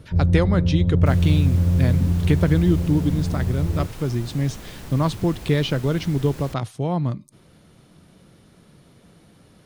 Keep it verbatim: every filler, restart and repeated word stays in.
Até uma dica para quem né, quem tá vendo no YouTube, no Instagram, não dá para fazer isso, mas no nosso podcast agora a gente mudou a plataforma.